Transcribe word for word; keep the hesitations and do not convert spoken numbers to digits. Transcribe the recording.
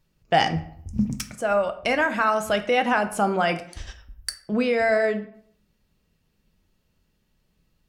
Ben. So in our house, like they had had some like weird